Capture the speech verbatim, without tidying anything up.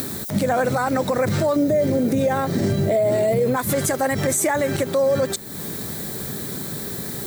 Que la verdad no corresponde en un día, eh, una fecha tan especial en que todos los